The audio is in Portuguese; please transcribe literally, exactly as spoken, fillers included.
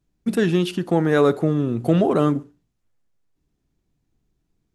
Muita gente que come ela com, com morango.